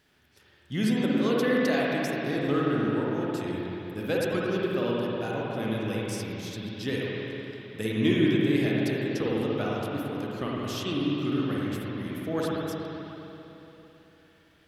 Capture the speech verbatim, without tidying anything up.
Using the military tactics that they learned in World War Two, the vets quickly developed a battle plan and laid siege to the jail. They knew that they had to take control of the balance before the Crump machine could arrange for reinforcements.